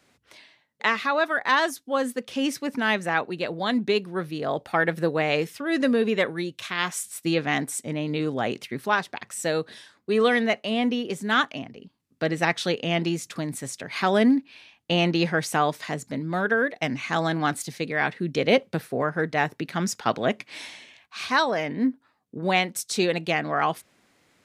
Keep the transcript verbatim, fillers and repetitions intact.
Uh, however, as was the case with Knives Out, we get one big reveal part of the way through the movie that recasts the events in a new light through flashbacks. So we learn that Andy is not Andy, but is actually Andy's twin sister, Helen. Andy herself has been murdered, and Helen wants to figure out who did it before her death becomes public. Helen went to, and again, we're all